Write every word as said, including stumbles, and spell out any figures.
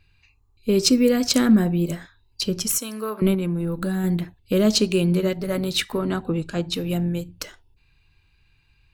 Ekibira ky'amabira kye kisinga obunene mu Uganda era kigendera ddala ne kikoona ku bikajjo bya Mmetta.